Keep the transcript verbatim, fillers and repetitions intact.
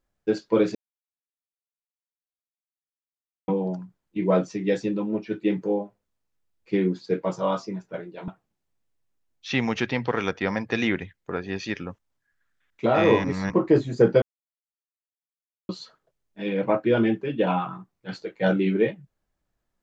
Entonces, por ese igual seguía siendo mucho tiempo que usted pasaba sin estar en llamada. Sí, mucho tiempo relativamente libre, por así decirlo. Claro, es Em, porque si usted termina eh, rápidamente, ya, ya usted queda libre